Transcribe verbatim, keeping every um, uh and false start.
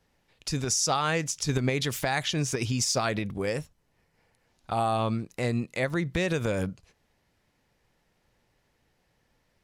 to the sides, to the major factions that he sided with. Um, and every bit of the